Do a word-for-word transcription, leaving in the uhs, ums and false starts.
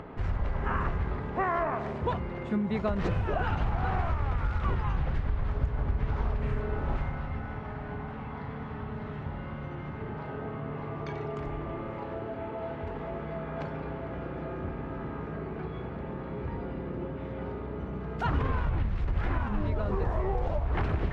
준비가 안 됐어. 준비가 안 됐어.